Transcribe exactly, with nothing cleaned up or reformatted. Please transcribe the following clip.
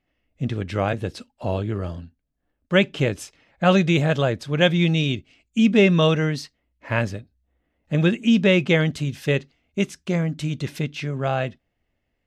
into a drive that's all your own. Brake kits, L E D headlights, whatever you need, eBay Motors has it. And with eBay Guaranteed Fit, it's guaranteed to fit your ride